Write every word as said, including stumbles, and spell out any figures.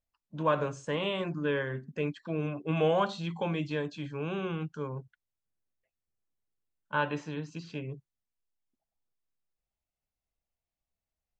do Adam Sandler, que tem tipo um, um monte de comediante junto. Ah, desse eu já assisti.